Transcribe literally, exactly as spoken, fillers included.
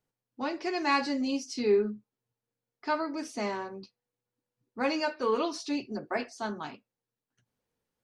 One could imagine these two, covered with sand, running up the little street in the bright sunlight.